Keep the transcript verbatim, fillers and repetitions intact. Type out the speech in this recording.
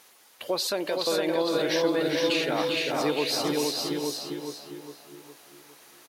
trois cent quatre-vingt-onze chemin de Guichard, zéro six